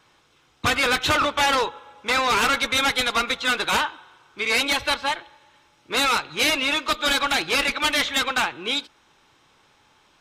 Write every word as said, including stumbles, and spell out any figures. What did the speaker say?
పది లక్షల రూపాయలు మేము ఆరోగ్య బీమా కింద పంపించినందుక మీరు ఏం చేస్తారు సార్? మేము ఏ నిరుగత్వం లేకుండా, ఏ రికమెండేషన్ లేకుండా నీ